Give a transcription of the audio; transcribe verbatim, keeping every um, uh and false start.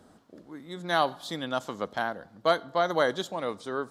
you've now seen enough of a pattern. But by the way, I just want to observe